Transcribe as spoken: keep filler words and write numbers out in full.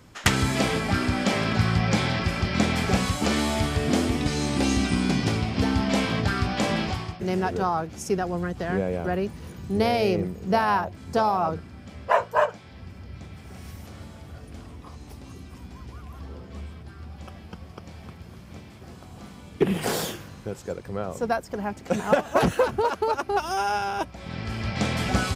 Name that dog. See that one right there? Yeah, yeah. Ready? Name, Name that, that dog. dog. That's got to come out. So that's going to have to come out.